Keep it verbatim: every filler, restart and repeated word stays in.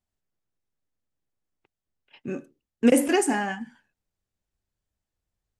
M- Me estresa.